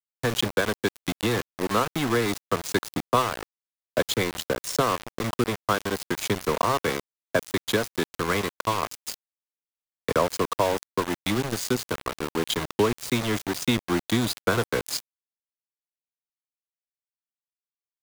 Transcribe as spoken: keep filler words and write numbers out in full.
pension benefits begin will not be raised from sixty-five, a change that some, including Prime Minister Shinzo Abe, have suggested to rein in costs. It also calls for reviewing the system under which employed seniors receive reduced benefits.